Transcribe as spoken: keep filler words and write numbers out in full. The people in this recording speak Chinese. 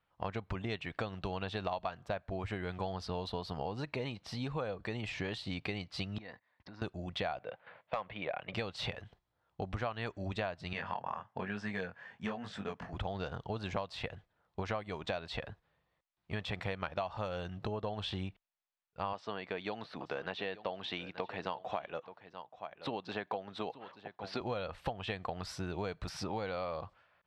然后就不列举更多那些老板在剥削员工的时候说什么我是给你机会，我给你学习，给你经验，就是无价的。放屁啦，你给我钱，我不需要那些无价的经验好吗？我就是一个庸俗的普通人，我只需要钱，我需要有价的钱，因为钱可以买到很多东西。然后身为一个庸俗的，那些东西都可以让我快乐，都可以让我快乐。做这些工作，不是为了奉献公司，我也不是为了